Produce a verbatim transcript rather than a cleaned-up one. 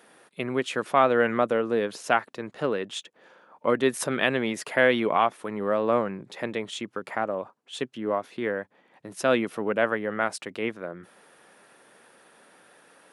in which your father and mother lived, sacked and pillaged? Or did some enemies carry you off when you were alone, tending sheep or cattle, ship you off here, and sell you for whatever your master gave them?"